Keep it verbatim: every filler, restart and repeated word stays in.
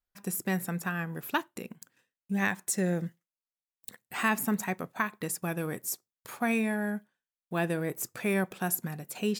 have to spend some time reflecting. You have to have some type of practice, whether it's prayer, whether it's prayer plus meditation,